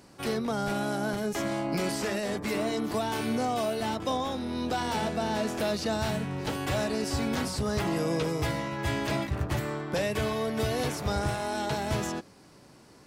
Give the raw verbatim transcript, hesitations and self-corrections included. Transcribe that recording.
¿Qué más? No sé bien cuándo la bomba va a estallar. Parece un sueño, pero no es más.